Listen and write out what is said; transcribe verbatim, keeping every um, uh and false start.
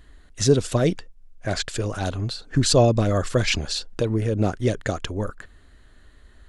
"Is it a fight?" asked Phil Adams, who saw by our freshness that we had not yet got to work.